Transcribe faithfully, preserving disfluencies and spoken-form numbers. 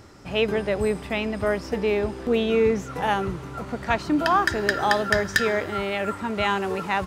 Behavior that we've trained the birds to do. We use um, a percussion block so that all the birds hear it and they're able to come down, and we have